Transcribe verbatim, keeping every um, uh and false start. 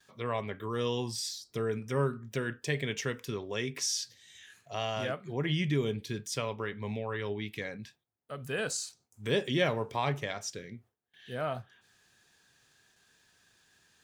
They're on the grills. They're in, they're they're taking a trip to the lakes. Uh, yep. What are you doing to celebrate Memorial Weekend? Of this. this, yeah, we're podcasting. Yeah.